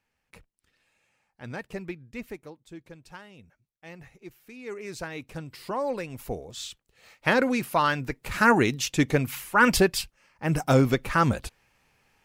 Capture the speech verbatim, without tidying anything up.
And that can be difficult to contain. And if fear is a controlling force, how do we find the courage to confront it and overcome it?